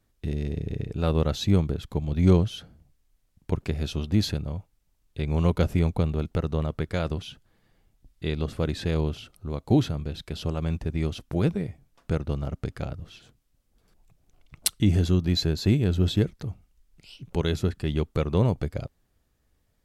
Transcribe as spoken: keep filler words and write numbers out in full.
eh, la adoración, ¿ves? Como Dios, porque Jesús dice, ¿no? En una ocasión cuando Él perdona pecados, eh, los fariseos lo acusan, ¿ves? Que solamente Dios puede perdonar pecados. Y Jesús dice, sí, eso es cierto. Por eso es que yo perdono pecados.